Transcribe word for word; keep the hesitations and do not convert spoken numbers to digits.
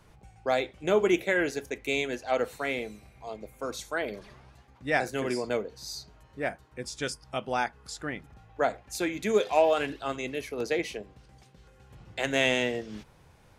right? Nobody cares if the game is out of frame on the first frame. Yeah. Because nobody will notice. Yeah, it's just a black screen. Right. So you do it all on, an, on the initialization, and then